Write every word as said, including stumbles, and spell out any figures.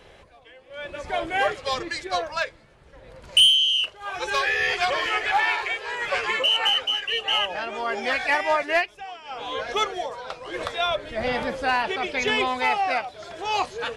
Let's go, man. First of all, the Meeks don't play. Let's go. Attaboy, Nick. Attaboy, Nick. Good work. Good job, man. Your hands inside. Stop taking long ass steps.